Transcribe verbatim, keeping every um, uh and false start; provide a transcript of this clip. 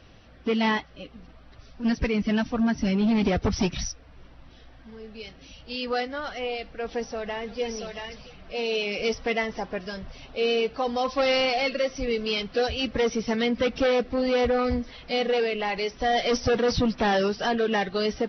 de la eh, una experiencia en la formación en ingeniería por ciclos. Muy bien. Y bueno, eh, profesora Jenny, eh, Esperanza, perdón, eh, ¿cómo fue el recibimiento y precisamente qué pudieron eh, revelar esta, estos resultados a lo largo de este